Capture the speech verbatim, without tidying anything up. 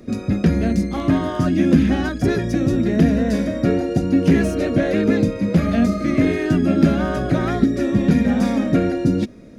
That's all you have to do, yeah. Kiss me, baby, and feel the love come through now.